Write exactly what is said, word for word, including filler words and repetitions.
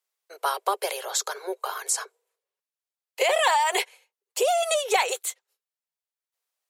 Tempaa paperiroskan mukaansa. Perään! Kiinni jäit!